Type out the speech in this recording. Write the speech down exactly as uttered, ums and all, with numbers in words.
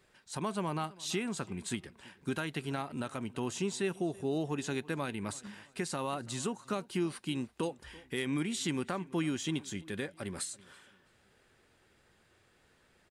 さまざまな支援策について具体的な中身と申請方法を掘り下げてまいります。今朝は持続化給付金と、えー、無利子無担保融資についてであります。